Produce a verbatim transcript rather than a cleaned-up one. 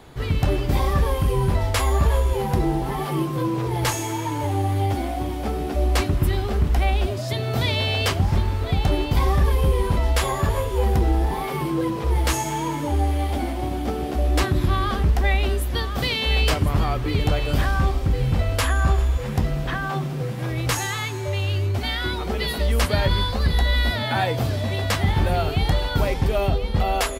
Wake up, up,